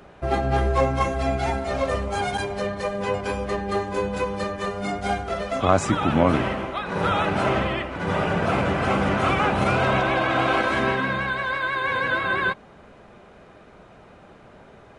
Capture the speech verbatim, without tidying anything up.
Paz y Kumol.